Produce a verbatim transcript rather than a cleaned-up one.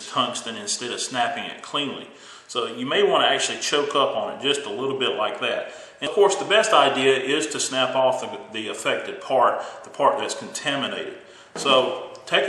tungsten instead of snapping it cleanly. So you may want to actually choke up on it just a little bit like that. And of course, the best idea is to snap off the, the affected part, the part that's contaminated. So take